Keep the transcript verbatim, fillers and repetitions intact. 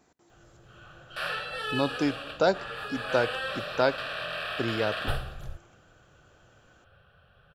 Но ты так и так и так приятна.